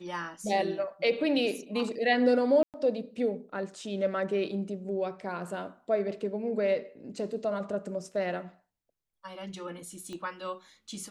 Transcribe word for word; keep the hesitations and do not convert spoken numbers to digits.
Ah, sì. Bello. E quindi dic- rendono molto di più al cinema che in T V a casa, poi perché comunque c'è tutta un'altra atmosfera. Hai ragione, sì, sì, quando ci